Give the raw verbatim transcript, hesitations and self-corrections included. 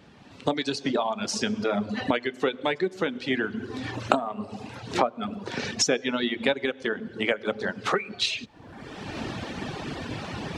Let me just be honest, and uh, my good friend, my good friend Peter um, Putnam said, you know, you got to get up there, you got to get up there and preach.